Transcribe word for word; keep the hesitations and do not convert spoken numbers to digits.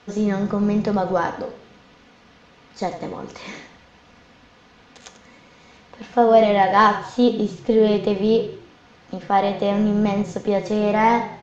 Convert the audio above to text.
Così non commento ma guardo certe volte. Per favore ragazzi, iscrivetevi, mi farete un immenso piacere.